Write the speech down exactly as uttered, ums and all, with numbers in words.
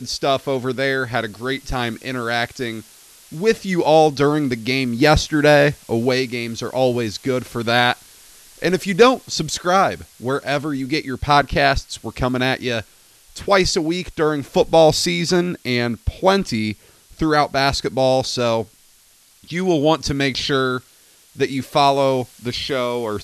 stuff over there. Had a great time interacting with you all during the game yesterday. Away games are always good for that. And if you don't, subscribe wherever you get your podcasts. We're coming at you twice a week during football season and plenty throughout basketball. So you will want to make sure that you follow the show or